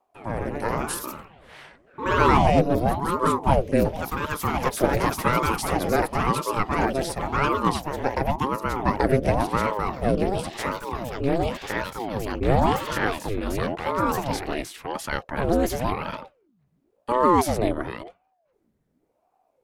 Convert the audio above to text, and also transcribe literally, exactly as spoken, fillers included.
Lewis's neighborhood.